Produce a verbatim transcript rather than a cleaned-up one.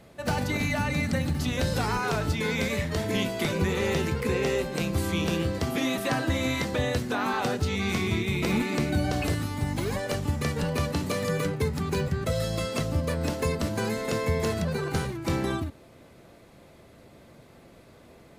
A identidade e quem nele crê, enfim, vive a liberdade.